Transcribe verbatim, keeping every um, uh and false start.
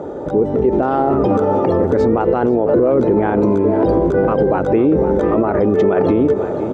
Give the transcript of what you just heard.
Kita berkesempatan ngobrol dengan Pak Bupati Omar Heni Jumadi.